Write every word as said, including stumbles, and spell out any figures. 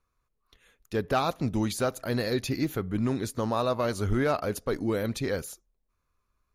Der Datendurchsatz einer L T E-Verbindung ist normalerweise höher als bei U M T S.